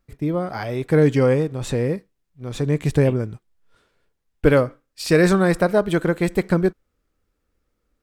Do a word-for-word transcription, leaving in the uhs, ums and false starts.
ahí creo yo, ¿eh? No sé, ¿eh? No sé ni de qué estoy hablando. Pero si eres una startup, yo creo que este cambio